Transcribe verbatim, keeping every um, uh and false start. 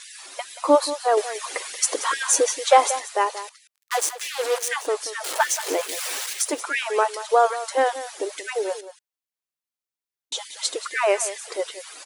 In the course of their walk, Mister Palliser suggested that, as things had settled so pleasantly, Mister Grey might as well return with them to England. Mister Grey assented,